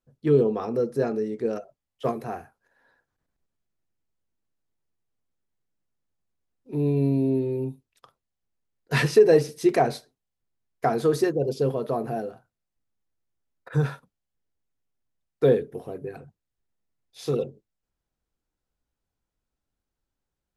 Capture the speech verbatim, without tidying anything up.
又有忙的这样的一个状态。嗯，现在其感感受现在的生活状态了。对，不换电了。是。